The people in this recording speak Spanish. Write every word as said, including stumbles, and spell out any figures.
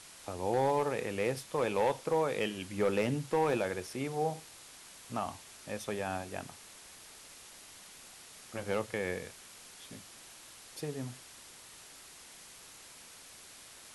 el esto, el otro, el violento, el agresivo. No, eso ya, ya no. Prefiero que... Sí, sí, dime.